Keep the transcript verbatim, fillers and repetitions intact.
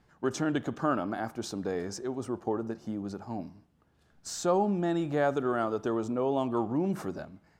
Returned to Capernaum after some days, it was reported that he was at home. So many gathered around that there was no longer room for them,